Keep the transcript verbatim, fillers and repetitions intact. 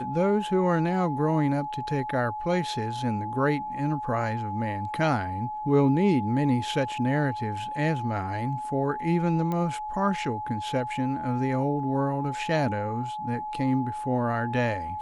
Those who are now growing up to take our places in the great enterprise of mankind will need many such narratives as mine for even the most partial conception of the old world of shadows that came before our day.